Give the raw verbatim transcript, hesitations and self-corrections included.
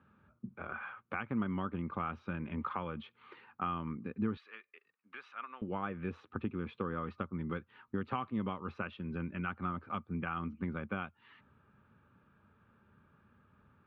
uh, back in my marketing class in, in college, um, there was this, I don't know why this particular story always stuck with me, but we were talking about recessions and, and economic ups and downs and things like that.